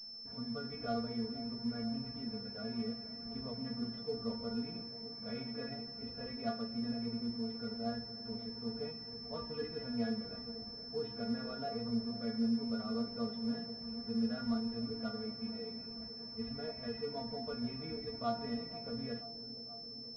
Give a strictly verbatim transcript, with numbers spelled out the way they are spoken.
उन पर भी कार्रवाई होगी। ग्रुप मैनेजमेंट की जिम्मेदारी है कि वो अपने ग्रुप्स को प्रॉपरली गाइड करें, इस तरह की आपत्तिजनक यदि कोई पोस्ट करता है तो उसे रोकें और पुलिस के संज्ञान में लाएं। पोस्ट करने वाला एवं ग्रुप एडमिन को बराबर का उसमें जिम्मेदार मानते हुए कार्रवाई की जाएगी। इसमें ऐसे मौकों पर ये भी उचित बातें हैं कि कभी